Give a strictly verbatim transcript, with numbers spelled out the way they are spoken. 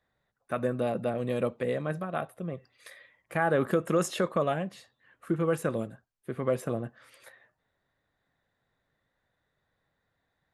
Tá dentro da, da União Europeia, é mais barato também. Cara, o que eu trouxe de chocolate, fui pra Barcelona. Fui pra Barcelona.